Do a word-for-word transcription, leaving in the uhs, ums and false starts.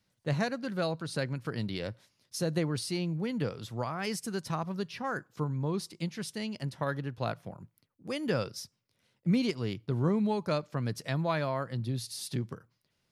The head of the developer segment for India said they were seeing Windows rise to the top of the chart for most interesting and targeted platform. Windows. Immediately, the room woke up from its M Y R-induced stupor.